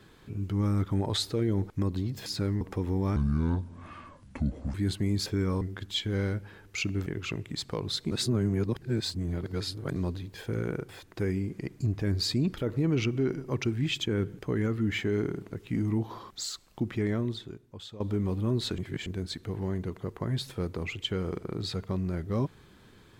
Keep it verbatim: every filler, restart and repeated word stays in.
była taką ostoją modlitwcem powołania duchów. Jest miejsce, gdzie przybywa pielgrzymki z Polski. Stanowią do istnienia gazowań modlitwę w tej intencji. Pragniemy, żeby oczywiście pojawił się taki ruch skupiający osoby modlące w intencji powołań do kapłaństwa, do życia zakonnego.